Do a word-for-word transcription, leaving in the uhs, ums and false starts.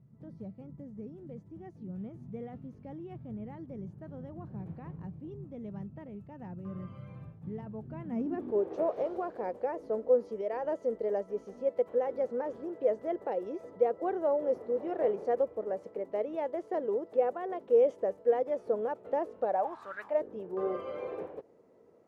y agentes de investigaciones de la Fiscalía General del Estado de Oaxaca a fin de levantar el cadáver. La Bocana y Bacocho en Oaxaca son consideradas entre las diecisiete playas más limpias del país, de acuerdo a un estudio realizado por la Secretaría de Salud que avala que estas playas son aptas para uso recreativo.